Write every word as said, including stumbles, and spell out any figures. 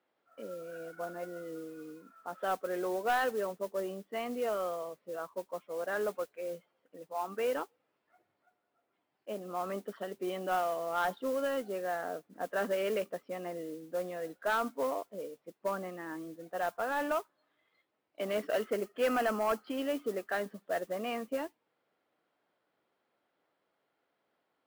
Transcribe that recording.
Eh, bueno, él pasaba por el lugar, vio un foco de incendio, se bajó a corroborarlo porque es el bombero. En el momento sale pidiendo ayuda, llega atrás de él, estaciona el dueño del campo, eh, se ponen a intentar apagarlo. En eso a él se le quema la mochila y se le caen sus pertenencias.